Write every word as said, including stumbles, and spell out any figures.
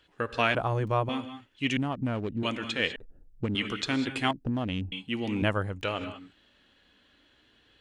Replied Ali Baba, you do not know what you undertake. When you pretend to count the money, you will never have done.